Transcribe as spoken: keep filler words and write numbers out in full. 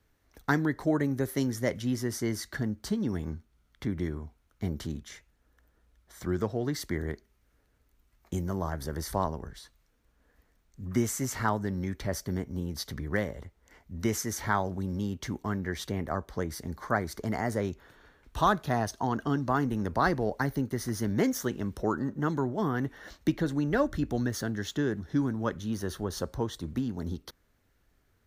I'm recording the things that Jesus is continuing to do and teach through the Holy Spirit in the lives of his followers. This is how the New Testament needs to be read. This is how we need to understand our place in Christ. And as a podcast on unbinding the Bible, I think this is immensely important. Number one, because we know people misunderstood who and what Jesus was supposed to be when he came.